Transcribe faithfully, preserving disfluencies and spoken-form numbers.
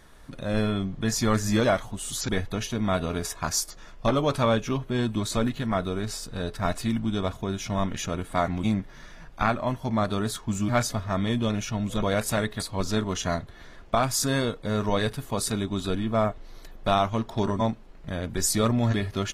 بسیار زیاد در خصوص بهداشت مدارس هست. حالا با توجه به دو سالی که مدارس تعطیل بوده و خود شما هم اشاره فرمودین، الان خب مدارس حضور هست و همه دانش آموزان باید سر کلاس حاضر باشن. بحث رعایت فاصله گذاری و به هر حال کرونا بسیار مهم، بهداشت